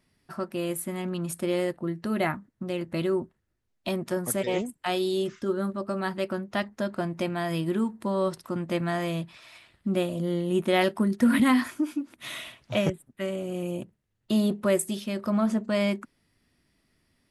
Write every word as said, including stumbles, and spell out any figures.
trabajo que es en el Ministerio de Cultura del Perú. Ok, Entonces ahí tuve un poco más de contacto con tema de grupos, con tema de, de literal cultura. Este, y pues dije, ¿cómo se puede